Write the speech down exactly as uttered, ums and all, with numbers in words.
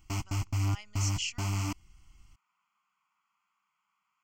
Hi, Missus Shirley.